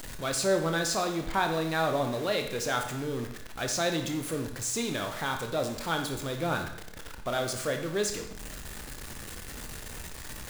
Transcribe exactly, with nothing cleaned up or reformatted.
Why, sir, when I saw you paddling out on the lake this afternoon, I sighted you from the casino half a dozen times with my gun, but I was afraid to risk it.